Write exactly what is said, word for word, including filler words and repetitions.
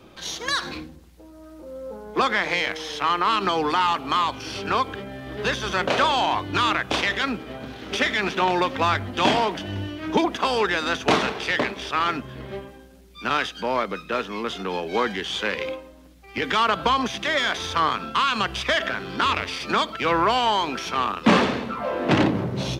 Snook! Look at here, son. I'm no loudmouth snook. This is a dog, not a chicken. Chickens don't look like dogs. Who told you this was a chicken, son? Nice boy, but doesn't listen to a word you say. You got a bum steer, son. I'm a chicken, not a snook. You're wrong, son.